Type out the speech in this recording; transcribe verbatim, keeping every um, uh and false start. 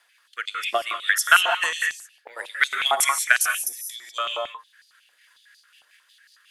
putting his money where his mouth is, or he really wants his investments to do well.